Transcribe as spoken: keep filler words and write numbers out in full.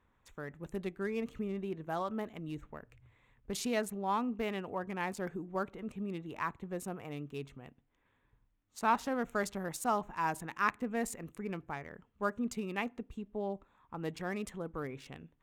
Oxford with a degree in community development and youth work, but she has long been an organizer who worked in community activism and engagement. Sasha refers to herself as an activist and freedom fighter, working to unite the people on the journey to liberation.